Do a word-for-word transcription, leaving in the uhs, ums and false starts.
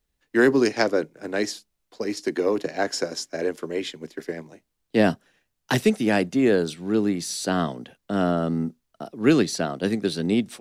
you're able to have a, a nice place to go to access that information with your family. Yeah. I think the idea is really sound, um, uh, really sound. I think there's a need for